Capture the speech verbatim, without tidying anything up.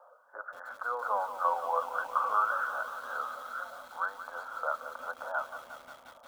If you still don't know what recursion is, read this sentence again.